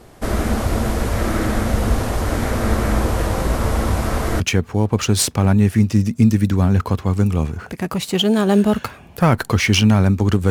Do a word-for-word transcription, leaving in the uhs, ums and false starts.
Ciepło poprzez spalanie w indywidualnych kotłach węglowych. Taka Kościerzyna, Lęborg? Tak, Kościerzyna, Lęborg,